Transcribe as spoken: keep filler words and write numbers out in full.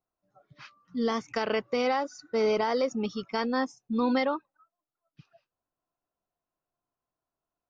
Las carreteras federales mexicanas No.